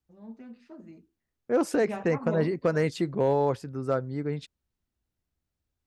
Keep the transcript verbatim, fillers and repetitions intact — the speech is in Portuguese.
Não tem o que fazer. Eu sei que Já tem. Quando a acabou. gente, quando a gente gosta dos amigos, a gente